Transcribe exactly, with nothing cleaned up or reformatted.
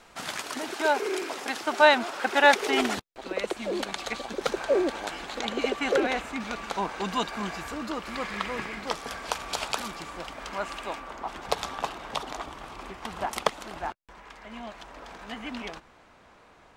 Ну что, приступаем к операции. Твоя снегурочка. Это твоя снегурочка. О, удот крутится, удот, удот, удот, удот. Крутится хвостом. И туда, туда. Они вот на земле.